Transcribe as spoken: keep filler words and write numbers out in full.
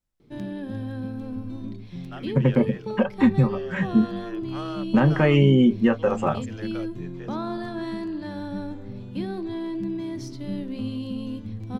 でも何回やったらさ、